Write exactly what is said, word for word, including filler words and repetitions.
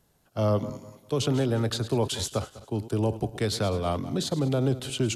Toisen neljänneksen tuloksista kuultiin loppukesällä. Missä mennään nyt syys